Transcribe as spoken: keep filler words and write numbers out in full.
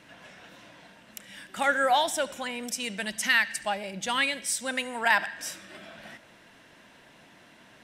Carter also claimed he had been attacked by a giant swimming rabbit.